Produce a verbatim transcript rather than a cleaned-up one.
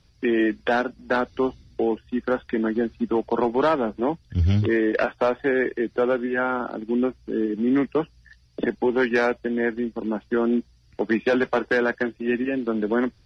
eh, dar datos o cifras que no hayan sido corroboradas, ¿no? Uh-huh. Eh, hasta hace eh, todavía algunos eh, minutos se pudo ya tener información oficial de parte de la Cancillería, en donde, bueno,